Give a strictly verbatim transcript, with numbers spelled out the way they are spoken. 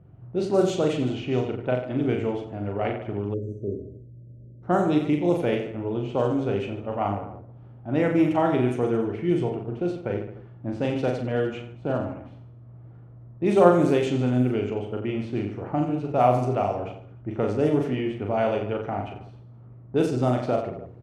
This legislation is a shield to protect individuals and their right to religious freedom. Currently, people of faith and religious organizations are vulnerable, and they are being targeted for their refusal to participate in same-sex marriage ceremonies. These organizations and individuals are being sued for hundreds of thousands of dollars because they refuse to violate their conscience. This is unacceptable.